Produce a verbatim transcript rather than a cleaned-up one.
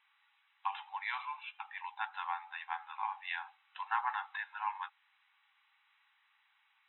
Els curiosos, apilotats a banda i banda de la via, donaven a entendre el mateix.